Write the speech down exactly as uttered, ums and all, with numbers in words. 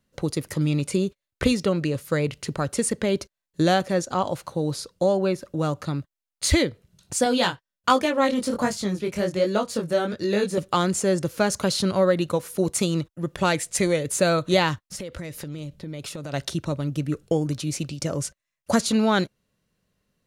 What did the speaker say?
supportive community. Please don't be afraid to participate. Lurkers are, of course, always welcome too. So yeah, I'll get right into the questions because there are lots of them, loads of answers. The first question already got fourteen replies to it. So yeah, say a prayer for me to make sure that I keep up and give you all the juicy details. Question one.